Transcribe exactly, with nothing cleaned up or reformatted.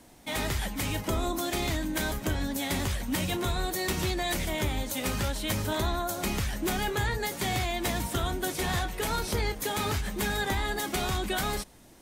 내게 보물은 너뿐이야. 내게 뭐든지 난 해주고 싶어. 너를 만날 때면 손도 잡고 싶고 널 안아보고 싶어.